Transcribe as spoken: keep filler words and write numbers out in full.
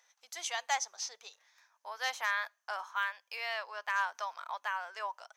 你最喜欢戴什么饰品？我最喜欢耳环，因为我有打耳洞嘛，我打了六个，